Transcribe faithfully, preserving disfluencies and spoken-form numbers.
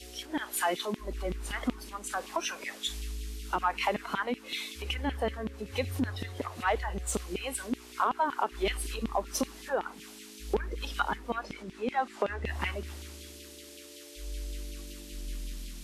Kinderzeitung mit dem Zeitungsmonster Puschelkit. Aber keine Panik, die Kinderzeitung gibt es natürlich auch weiterhin zum Lesen, aber ab jetzt eben auch zum Hören. Und ich beantworte in jeder Folge eine